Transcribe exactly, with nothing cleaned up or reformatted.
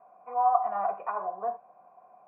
and I, I will listen.